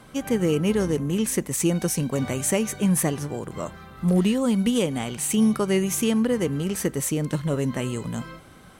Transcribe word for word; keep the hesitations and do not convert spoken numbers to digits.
siete de enero de mil setecientos cincuenta y seis en Salzburgo. Murió en Viena el cinco de diciembre de mil setecientos noventa y uno.